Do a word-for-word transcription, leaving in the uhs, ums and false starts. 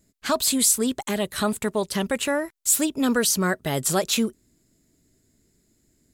Helps you sleep at a comfortable temperature? Sleep Number Smart Beds let you